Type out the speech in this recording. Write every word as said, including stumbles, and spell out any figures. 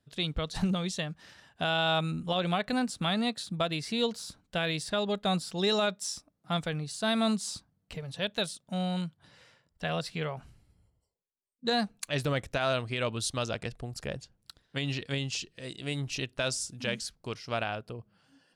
trīs procenti no visiem. Um, Lauri Markkanens, Mainieks, Buddy Hields, Tyrese Haliburtons, Lillards, Anthony Simons, Kevins Huerters un Taylors Hero. Yeah. Es domāju, ka Tayloram Hero būs mazākais punktu skaits. Viņš, viņš, viņš ir tas džeks, kurš varētu